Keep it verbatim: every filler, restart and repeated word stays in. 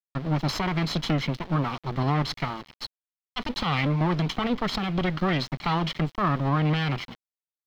with a set of institutions that were not liberal arts colleges. At the time, more than twenty percent of the degrees the college conferred were in management.